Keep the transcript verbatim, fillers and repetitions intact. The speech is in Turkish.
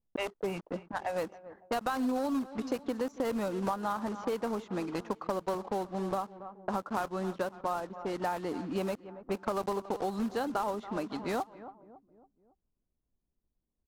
Epeydi. Ha, evet. Ya ben yoğun bir şekilde sevmiyorum. Bana hani şey de hoşuma gidiyor. Çok kalabalık olduğunda daha karbonhidrat var şeylerle yemek ve kalabalık olunca daha hoşuma gidiyor.